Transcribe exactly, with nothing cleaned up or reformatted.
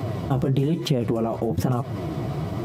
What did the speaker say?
यहाँ पर delete chat वाला ऑप्शन आप